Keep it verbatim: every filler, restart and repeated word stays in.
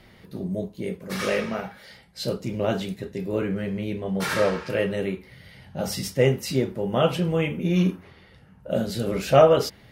Tu muke je problema sa tim mlađim kategorijama i mi imamo pravo treneri asistencije, pomažemo im i završava se.